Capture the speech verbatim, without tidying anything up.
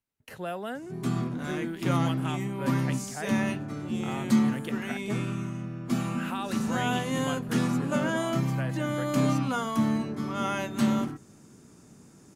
Clellan, who is one half of uh, K K, um, you know, get cracking. Harley Breen, who might have previously heard on today's breakfast.